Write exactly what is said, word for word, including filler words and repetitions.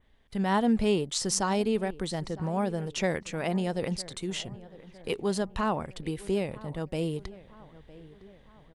To Madame Page, society represented more than the church or any other institution. It was a power to be feared and obeyed.